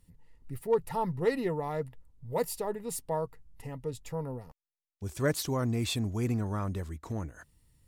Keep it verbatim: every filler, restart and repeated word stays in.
Before Tom Brady arrived, what started to spark Tampa's turnaround? With threats to our nation waiting around every corner,